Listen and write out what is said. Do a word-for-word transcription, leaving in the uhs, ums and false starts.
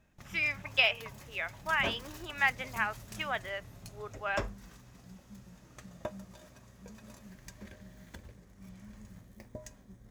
To forget his fear of flying, he imagined how stewardess would work.